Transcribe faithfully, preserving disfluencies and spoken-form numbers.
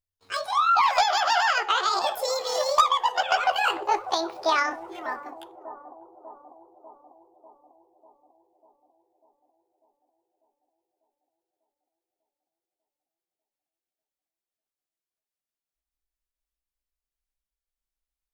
Thanks, Gail. You're welcome.